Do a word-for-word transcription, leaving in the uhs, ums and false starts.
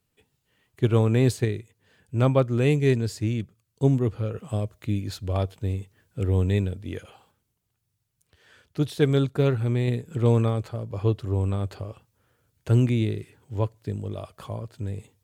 کہ رونے سے نہ بدلیں گے نصیب، عمر بھر آپ کی اس بات نے رونے نہ دیا۔ تجھ سے مل کر ہمیں رونا تھا، بہت رونا تھا، تنگی وقت ملاقات نے